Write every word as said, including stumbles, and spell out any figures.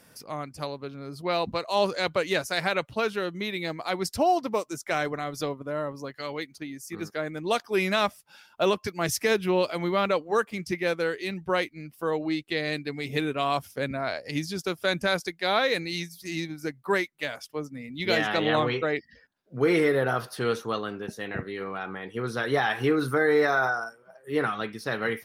on television as well. But all, uh, but yes, I had a pleasure of meeting him. I was told about this guy when I was over there. I was like, oh, wait until you see this guy. And then luckily enough, I looked at my schedule and we wound up working together in Brighton for a weekend and we hit it off. And uh, he's just a fantastic guy. And he's, he was a great guest, wasn't he? And you guys yeah, got yeah, along we, great. We hit it off too as well in this interview. I mean, he was, uh, yeah, he was very, uh, you know, like you said, very